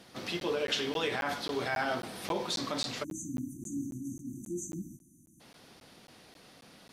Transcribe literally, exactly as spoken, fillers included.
people that actually really have to have focus and concentration.